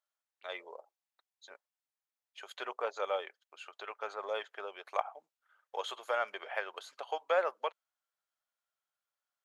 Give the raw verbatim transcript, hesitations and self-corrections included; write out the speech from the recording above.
أيوه. ش شُفت له كذا live وشُفت له كذا live كده بيطلعهم، هو صوته فعلًا بيبقى حلو، بس أنت خُد بالك برضه